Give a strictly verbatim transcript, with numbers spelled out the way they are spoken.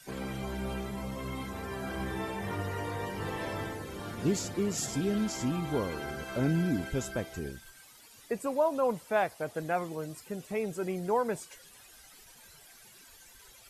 This is C N C World, a new perspective. It's a well-known fact that the Netherlands contains an enormous